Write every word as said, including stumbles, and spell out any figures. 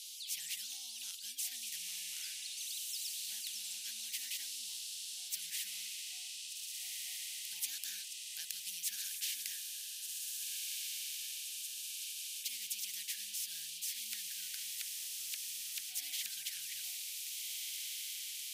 小时候我老跟村里的猫玩，外婆怕猫抓伤我，总说回家吧，外婆给你做好吃的。这个季节的春笋脆嫩可口，最适合炒肉。